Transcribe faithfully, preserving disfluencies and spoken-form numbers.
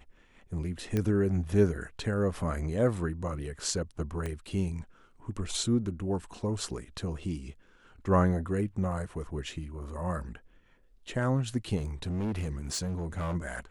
and leaped hither and thither, terrifying everybody except the brave king, who pursued the dwarf closely till he, drawing a great knife with which he was armed, challenged the king to meet him in single combat.